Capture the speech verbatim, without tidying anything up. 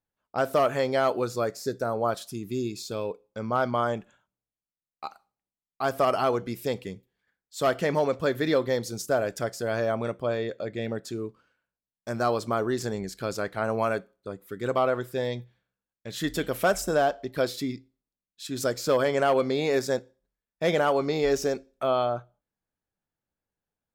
I thought hang out was like sit down, watch T V. So in my mind, I, I thought I would be thinking. So I came home and played video games instead. I texted her, hey, I'm going to play a game or two. And that was my reasoning, is because I kind of wanted to like forget about everything. And she took offense to that because she she was like, so hanging out with me isn't hanging out with me isn't uh